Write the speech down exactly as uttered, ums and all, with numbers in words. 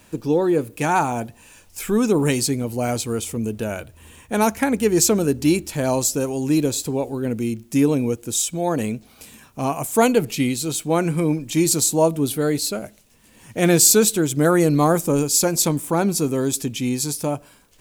the glory of God through the raising of Lazarus from the dead. And I'll kind of give you some of the details that will lead us to what we're going to be dealing with this morning. Uh, a friend of Jesus, one whom Jesus loved, was very sick. And his sisters, Mary and Martha, sent some friends of theirs to Jesus to